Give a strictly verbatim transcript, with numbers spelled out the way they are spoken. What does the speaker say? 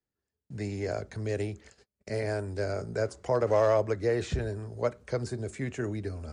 the uh, committee, and uh, that's part of our obligation, and what comes in the future, we don't know.